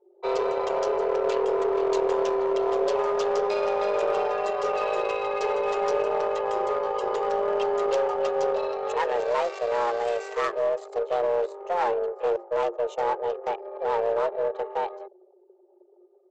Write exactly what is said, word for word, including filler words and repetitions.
Making sure they fit where we want them to fit.